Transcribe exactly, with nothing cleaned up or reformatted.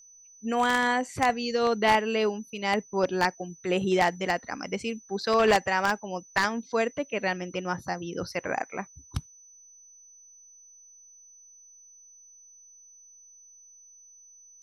no ha sabido darle un final por la complejidad de la trama. Es decir, puso la trama como tan fuerte que realmente no ha sabido cerrarla.